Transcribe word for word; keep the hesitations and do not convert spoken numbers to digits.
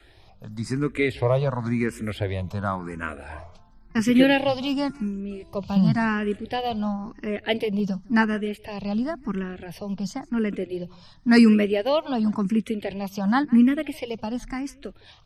diciendo que Soraya Rodríguez no se había enterado de nada. La señora Rodríguez, mi compañera diputada, no eh, ha entendido nada de esta realidad, por la razón que sea, no la ha entendido. No hay un mediador, no hay un conflicto internacional, no hay nada que se le parezca a esto.